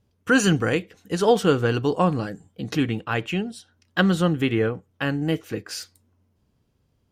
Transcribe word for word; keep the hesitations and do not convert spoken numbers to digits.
Prison Break is also available online, including iTunes, Amazon Video, and Netflix.